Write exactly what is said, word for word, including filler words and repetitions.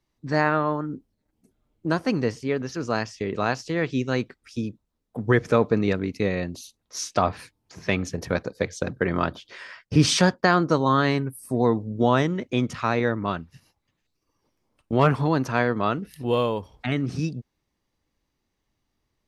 down. Nothing this year. This was last year. Last year, he like he ripped open the M B T A and stuffed things into it to fix it. Pretty much, he shut down the line for one entire month, one whole entire month, Whoa. and he